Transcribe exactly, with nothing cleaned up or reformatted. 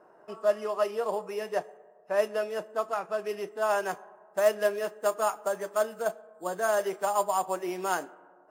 فليغيره بيده، فإن لم يستطع فبلسانه، فإن لم يستطع فبقلبه، وذلك أضعف الإيمان.